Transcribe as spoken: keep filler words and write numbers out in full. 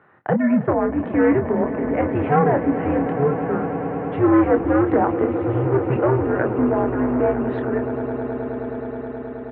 Under his arm, he carried a book, and as he held out his hand towards her, Julie had found out that he was the owner of the wandering manuscript.